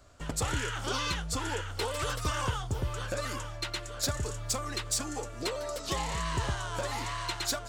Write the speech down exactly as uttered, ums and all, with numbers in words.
Turn it to a war zone. Hey, chopper, turn it to a war zone. Hey, chopper.